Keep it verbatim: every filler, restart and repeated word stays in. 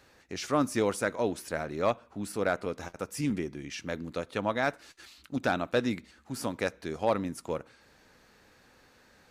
és Franciaország-Ausztrália húsz órától, tehát a címvédő is megmutatja magát, utána pedig huszonkettő harminckor